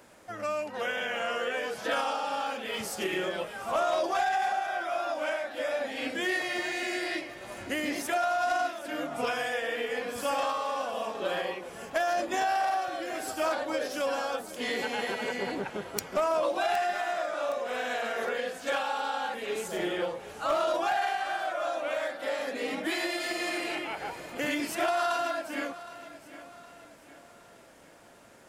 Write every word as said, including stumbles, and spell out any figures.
Oh, where is Johnny Steele? Oh, where, oh, where can he be? He's gone to play in Salt Lake, and now you're stuck with Cholowski. Oh, where, oh, where is Johnny Steele? Oh, where, oh, where can he be? He's gone to...